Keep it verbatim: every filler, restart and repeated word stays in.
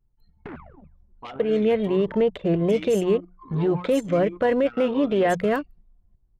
Premiere league में खेलने के लिए यूके वर्क परमिट नहीं दिया गया।